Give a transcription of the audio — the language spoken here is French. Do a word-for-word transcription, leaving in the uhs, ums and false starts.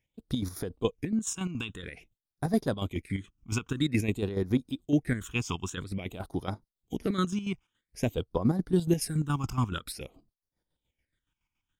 puis vous ne faites pas une scène d'intérêt. Avec la banque Q, vous obtenez des intérêts élevés et aucun frais sur vos services bancaires courants. Autrement dit, ça fait pas mal plus de scènes dans votre enveloppe, ça.